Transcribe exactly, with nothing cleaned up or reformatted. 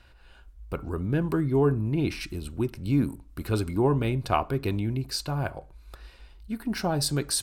But remember, your niche is with you because of your main topic and unique style. You can try some experimentation